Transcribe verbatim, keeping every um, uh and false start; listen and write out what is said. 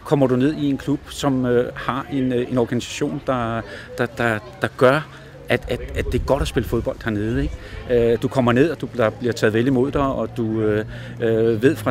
Kommer du ned i en klub, som øh, har en, øh, en organisation, der, der, der, der gør, at, at, at det er godt at spille fodbold hernede, ikke? Du kommer ned, og du der bliver taget vel imod dig, og du øh, ved fra